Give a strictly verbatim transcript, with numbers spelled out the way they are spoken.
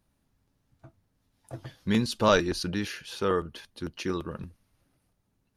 Mince pie is a dish served to children.